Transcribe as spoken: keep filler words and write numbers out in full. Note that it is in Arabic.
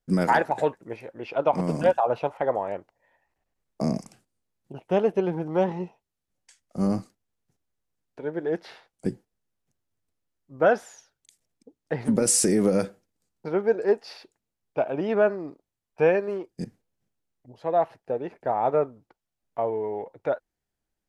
مش عارف دماغك. احط، مش مش قادر احط اه. التالت علشان حاجه معينه. اه. التالت اللي في دماغي اه. تريبل اتش. أي. بس بس ايه بقى؟ تريبل اتش تقريبا تاني مصارع في التاريخ كعدد، او ت...